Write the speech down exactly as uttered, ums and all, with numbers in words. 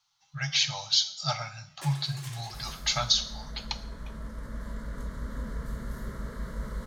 Rickshaws are an important mode of transport.